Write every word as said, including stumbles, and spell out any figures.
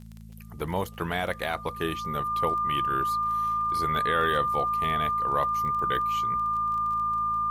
The most dramatic application of tilt meters is in the area of volcanic eruption prediction.